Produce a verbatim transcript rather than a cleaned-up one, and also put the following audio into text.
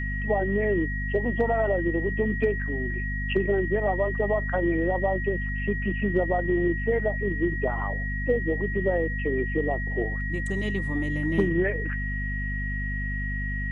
Banengi sokutholakala nje ukuthi umuntu edlule thina njengabantu abakhangelela abantu sithi sizabalungisela izindawo ezokuthi bayethengisela khona ligcine livumelene